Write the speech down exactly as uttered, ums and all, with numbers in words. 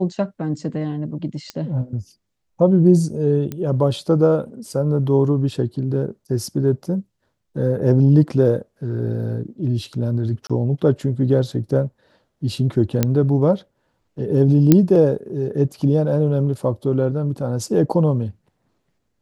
olacak bence de yani bu gidişle. Evet. Tabii biz e, ya başta da sen de doğru bir şekilde tespit ettin. E, evlilikle e, ilişkilendirdik çoğunlukla çünkü gerçekten işin kökeninde bu var. E, evliliği de e, etkileyen en önemli faktörlerden bir tanesi ekonomi.